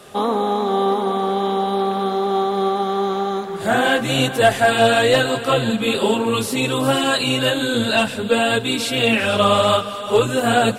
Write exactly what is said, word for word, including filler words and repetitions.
هذه تحايا القلب أرسلها إلى الأحباب شعرا، خذها